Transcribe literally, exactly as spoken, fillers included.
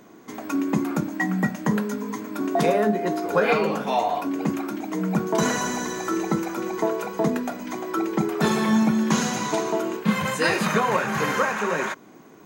And it's clear. Groundhog. Nice going. Congratulations.